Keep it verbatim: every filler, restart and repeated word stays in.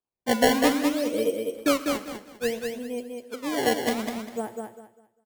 Ben de